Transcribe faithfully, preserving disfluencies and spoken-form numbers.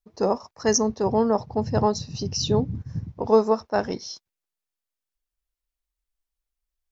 auteurs présenteront leur conférence fiction Revoir Paris.